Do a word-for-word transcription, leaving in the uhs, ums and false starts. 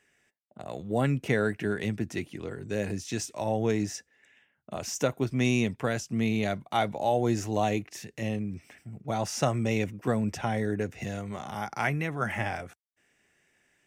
uh, one character in particular that has just always uh, stuck with me, impressed me. I've I've always liked, and while some may have grown tired of him, I, I never have.